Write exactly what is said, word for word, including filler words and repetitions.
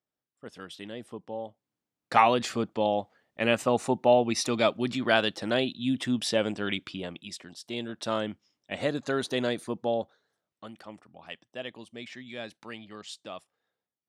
for Thursday Night Football, college football, N F L football. We still got Would You Rather tonight, YouTube, seven thirty p.m. Eastern Standard Time. Ahead of Thursday Night Football, uncomfortable hypotheticals. Make sure you guys bring your stuff